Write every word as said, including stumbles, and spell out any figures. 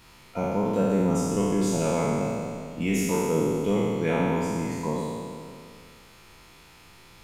aporta temas propios a la banda y es coproductor de ambos discos.